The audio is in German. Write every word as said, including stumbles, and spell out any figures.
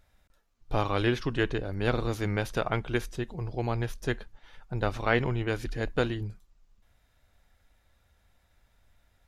Parallel studierte er mehrere Semester Anglistik und Romanistik an der Freien Universität Berlin.